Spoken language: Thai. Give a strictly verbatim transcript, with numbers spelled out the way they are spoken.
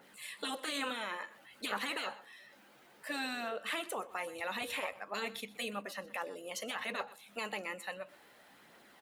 เราธีมอ่ะอยากให้แบบคือให้โจทย์ไปอย่างเงี้ยแล้วให้แขกแบบว่าคิดธีมมาประชันกันอะไรเงี้ยฉันอยากให้แบบงานแต่งงานฉันแบบ